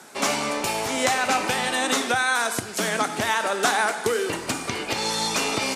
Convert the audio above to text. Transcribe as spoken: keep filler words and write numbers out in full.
He had a vanity license and a Cadillac grill.